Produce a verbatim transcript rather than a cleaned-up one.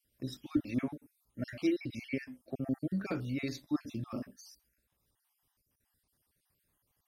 explodiu naquele dia como nunca havia explodido antes.